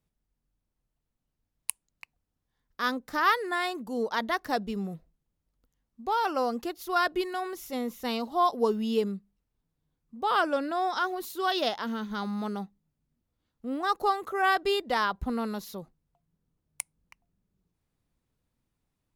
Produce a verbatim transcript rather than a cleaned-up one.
Ankaa nnan gu adaka bi mu. Bɔɔlo nketewa binom sensɛn hɔ wɔ wiem. Bɔɔlo no ahosuo yɛ ahahammono. Nwa konkora bi da pono no so.